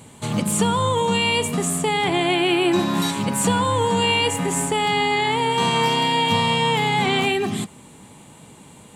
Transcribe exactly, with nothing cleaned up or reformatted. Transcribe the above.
It's always the same. It's always the same.